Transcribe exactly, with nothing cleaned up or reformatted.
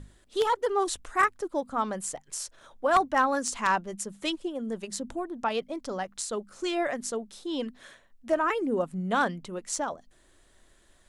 He had the most practical common sense, well-balanced habits of thinking and living supported by an intellect so clear and so keen that I knew of none to excel it.